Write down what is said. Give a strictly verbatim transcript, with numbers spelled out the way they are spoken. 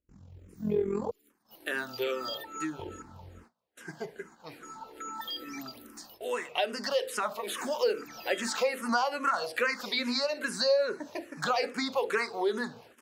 No. And, uh, dude. Oi, I'm the Grips. I'm from Scotland. I just came from Edinburgh. It's great to be in here in Brazil. Great people, great women.